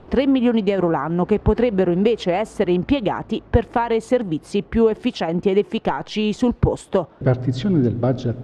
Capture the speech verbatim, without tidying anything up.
tre milioni di euro l'anno che potrebbero invece essere impiegati per fare servizi più efficienti ed efficaci sul posto. La ripartizione del budget